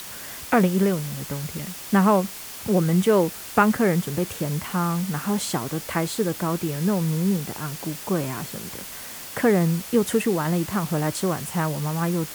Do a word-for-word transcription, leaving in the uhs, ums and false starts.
二零一六年的冬天，然后我们就帮客人准备甜汤，然后小的台式的糕点，有那种迷你的昂菇柜啊什么的。客人又出去玩了一趟，回来吃晚餐，我妈妈又